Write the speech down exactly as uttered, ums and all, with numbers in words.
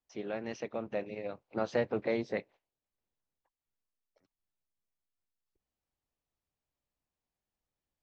sí lo en ese contenido. No sé, ¿tú qué dices?